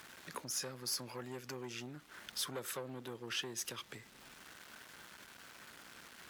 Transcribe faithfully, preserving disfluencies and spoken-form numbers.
et conserve son relief d'origine sous la forme de rochers escarpés.